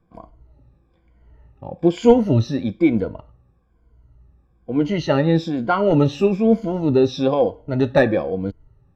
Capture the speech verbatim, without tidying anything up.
嘛。哦，不舒服是一定的嘛。我们去想一件事，当我们舒舒服服的时候，那就代表我们